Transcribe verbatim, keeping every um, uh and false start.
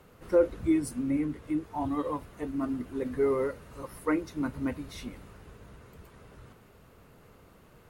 The method is named in honor of Edmond Laguerre, a French mathematician.